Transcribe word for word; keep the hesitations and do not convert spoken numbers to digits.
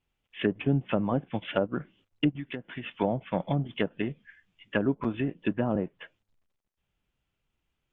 Cette jeune femme responsable, éducatrice pour enfants handicapés, est à l'opposé de Darlette.